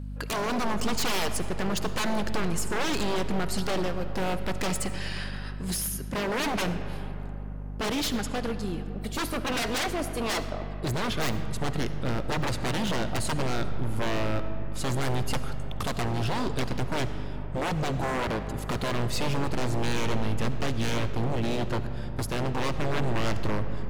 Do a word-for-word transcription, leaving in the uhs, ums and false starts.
И Лондон отличается, потому что там никто не свой, и это мы обсуждали вот в подкасте про Лондон. Париж и Москва другие. Это чувство принадлежности нету. Знаешь, Ань, смотри, образ Парижа, особенно в, в сознании тех, кто там не жил, это такой модный город, в котором все живут размеренно, едят багеты, улиток, постоянно бывают на метро.